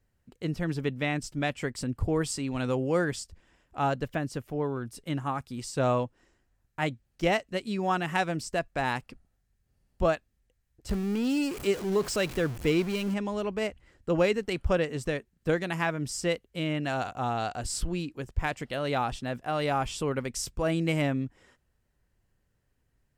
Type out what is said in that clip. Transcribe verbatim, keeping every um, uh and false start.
in terms of advanced metrics, and Corsi, one of the worst uh, defensive forwards in hockey. So I get that you want to have him step back, but to me, it looks like they're babying him a little bit. The way that they put it is that they're going to have him sit in a, a, a suite with Patrick Elias and have Elias sort of explain to him